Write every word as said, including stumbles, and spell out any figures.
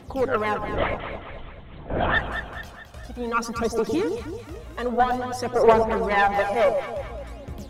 quarter round there. Keeping you nice and twisted here, and one separate one around the head.